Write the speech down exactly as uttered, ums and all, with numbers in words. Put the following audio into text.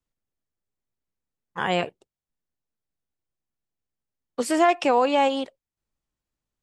Ay, usted sabe que voy a ir